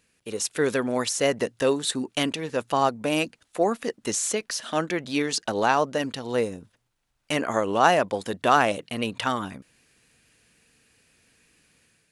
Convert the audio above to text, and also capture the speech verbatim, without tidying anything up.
It is furthermore said that those who enter the fog bank forfeit the six hundred years allowed them to live and are liable to die at any time.